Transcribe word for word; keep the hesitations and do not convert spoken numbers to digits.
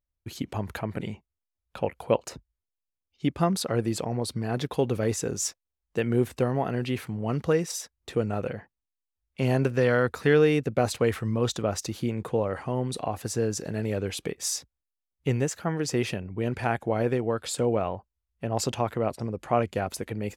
heat pump company called Quilt. Heat pumps are these almost magical devices that move thermal energy from one place to another. And they are clearly the best way for most of us to heat and cool our homes, offices, and any other space. In this conversation, we unpack why they work so well and also talk about some of the product gaps that could make